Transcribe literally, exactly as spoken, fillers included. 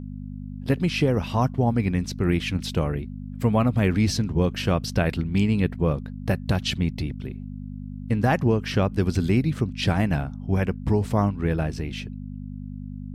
Let me share a heartwarming and inspirational story from one of my recent workshops titled Meaning at Work that touched me deeply. In that workshop, there was a lady from China who had a profound realization.